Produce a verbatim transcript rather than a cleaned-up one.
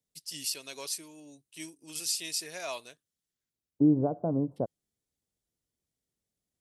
fictício, é um negócio que usa ciência real, né? Exatamente, cara.